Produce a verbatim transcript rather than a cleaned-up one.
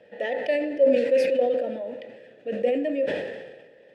At that time, the mucus will all come out, but then the mucus